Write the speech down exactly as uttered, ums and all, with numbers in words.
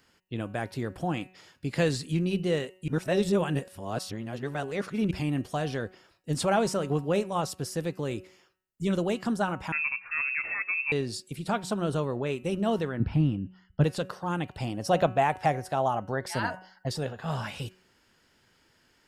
You know, back to your point, because you need to, pain and pleasure. And so what I always say, like with weight loss specifically, you know, the weight comes down a pound is, if you talk to someone who's overweight, they know they're in pain, but it's a chronic pain. It's like a backpack that's got a lot of bricks yeah. in it. And so they're like, oh, I hate